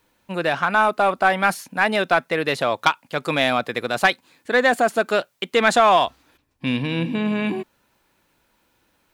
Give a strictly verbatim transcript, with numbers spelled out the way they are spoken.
で鼻歌を歌います。何を歌ってるでしょうか。曲名を当ててください。それでは早速いってみましょう。